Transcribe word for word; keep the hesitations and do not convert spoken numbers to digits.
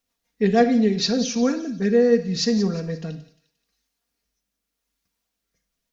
Eragina izan zuen bere diseinu lanetan.